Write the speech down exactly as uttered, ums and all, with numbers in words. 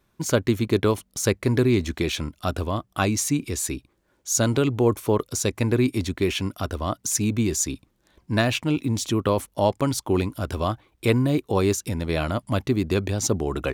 Certificate of secondary education അഥവാ ICSE, central board for secondary education അഥവാ CBSE, national institute of open schooling അഥവാ NIOS എന്നിവയാണ് മറ്റ് വിദ്യാഭ്യാസ ബോർഡുകൾ.